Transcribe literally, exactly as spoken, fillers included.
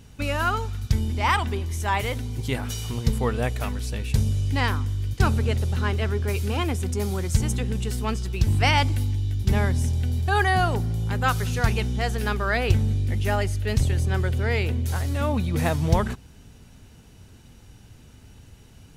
Romeo? Dad'll be excited. Yeah, I'm looking forward to that conversation. Now, don't forget that behind every great man is a dim-witted sister who just wants to be fed. Nurse. Who knew? I thought for sure I'd get peasant number eight, or jolly spinstress number three. I know you have more